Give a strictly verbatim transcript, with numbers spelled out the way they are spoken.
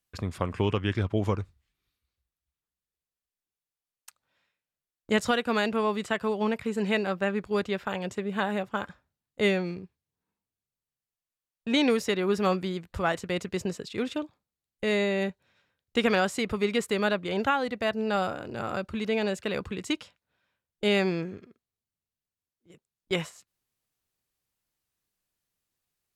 for en klode, der virkelig har brug for det? Jeg tror, det kommer an på, hvor vi tager coronakrisen hen, og hvad vi bruger de erfaringer til, vi har herfra. Øhm. Lige nu ser det ud, som om vi er på vej tilbage til business as usual. Øh. Det kan man også se på, hvilke stemmer, der bliver inddraget i debatten, når, når politikerne skal lave politik. Øhm. Yes.